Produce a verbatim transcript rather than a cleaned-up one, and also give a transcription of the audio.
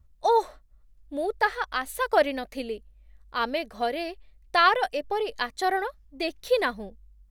ଓଃ, ମୁଁ ତାହା ଆଶା କରିନଥିଲି। ଆମେ ଘରେ ତା'ର ଏପରି ଆଚରଣ ଦେଖିନାହୁଁ।